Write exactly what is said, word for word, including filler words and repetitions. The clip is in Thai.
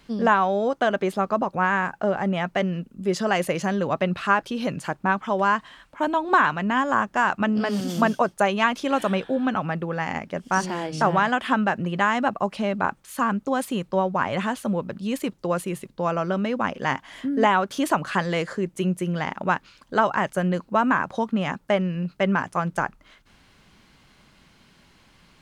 แล้วเตอร์ปิสเราก็บอกว่าเอออันเนี้ยเป็น visualization หรือว่าเป็นภาพที่เห็นชัดมากเพราะว่าเพราะน้องหมามันน่ารักอ่ะมันมันมันอดใจยากที่เราจะไม่อุ้มมันออกมาดูแลเก็ทป่ะแต่ว่าเราทำแบบนี้ได้แบบโอเคแบบสามตัวสี่ตัวไหวนะคะสมมุติแบบยี่สิบตัวสี่สิบตัวเราเริ่มไม่ไหวแล้วแล้วที่สำคัญเลยคือจริงๆแล้วอ่ะเราอาจจะนึกว่าหมาพวกเนี้ยเป็นเป็นหมาจรจัด